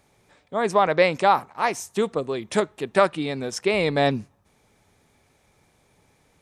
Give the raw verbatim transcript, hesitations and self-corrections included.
You always want to bank on. I stupidly took Kentucky in this game, and